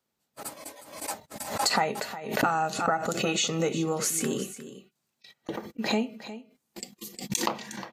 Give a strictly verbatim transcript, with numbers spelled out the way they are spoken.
type of replication that you will see. Okay? Okay.